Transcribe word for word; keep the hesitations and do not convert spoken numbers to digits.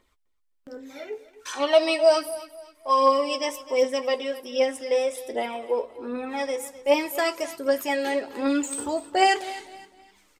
Hola amigos, hoy después de varios días les traigo una despensa que estuve haciendo en un súper